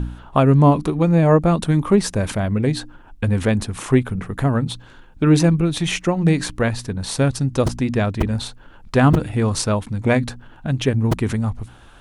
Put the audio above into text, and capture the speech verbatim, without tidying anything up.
I remarked that when they are about to increase their families, an event of frequent recurrence, the resemblance is strongly expressed in a certain dusty dowdiness, down-at-heel self-neglect, and general giving up of.